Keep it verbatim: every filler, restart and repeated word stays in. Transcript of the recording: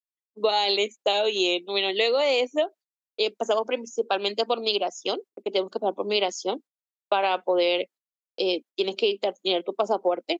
Vale, está bien. Bueno, luego de eso, eh, pasamos principalmente por migración, porque tenemos que pasar por migración para poder, eh, tienes que dictar- tener tu pasaporte.